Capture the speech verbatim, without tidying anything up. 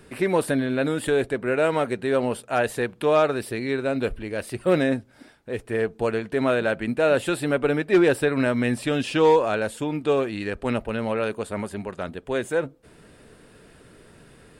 Dijimos en el anuncio de este programa que te íbamos a exceptuar de seguir dando explicaciones este, por el tema de la pintada. Yo, si me permitís, voy a hacer una mención yo al asunto y después nos ponemos a hablar de cosas más importantes. ¿Puede ser?